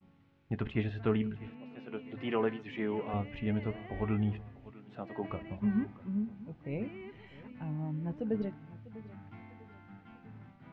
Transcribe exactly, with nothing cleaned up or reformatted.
Mně to přijde, že se to líbí, vlastně se do, do té role víc žiju a přijde mi to pohodlný se na to koukat. No. Mm-hmm, mm-hmm, OK. Um, na co bys řekl?